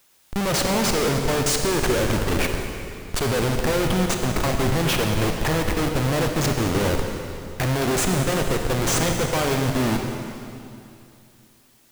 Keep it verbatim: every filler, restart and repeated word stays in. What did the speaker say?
We must also impart spiritual education, so that intelligence and comprehension may penetrate the metaphysical world, and may receive benefit from the sanctifying deed